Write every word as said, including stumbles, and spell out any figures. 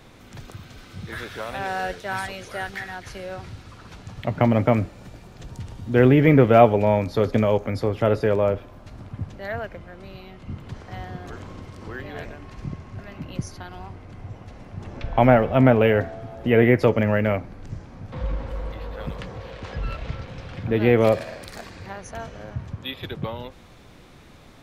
Is it Johnny? Uh, Johnny's down here now too. I'm coming, I'm coming. They're leaving the valve alone, so it's gonna open, so try to stay alive. They're looking for me. And where are you at? I'm in East Tunnel. I'm at, I'm at layer. Yeah, the gate's opening right now. East Tunnel. They gave up. Pass out though. Do you see the bones?